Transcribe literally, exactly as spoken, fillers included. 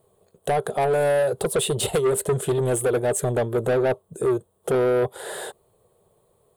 Tak, ale to, co się dzieje w tym filmie z delegacją Dumbledora, to